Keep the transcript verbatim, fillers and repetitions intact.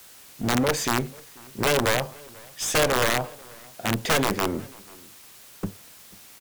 Namosi, Rewa, Serua, and Telugu.